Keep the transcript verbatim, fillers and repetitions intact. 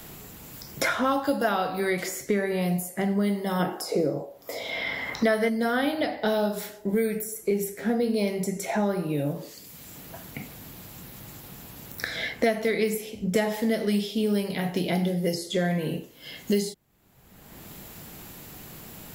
talk about your experience and when not to. Now, the Nine of Roots is coming in to tell you that there is definitely healing at the end of this journey. This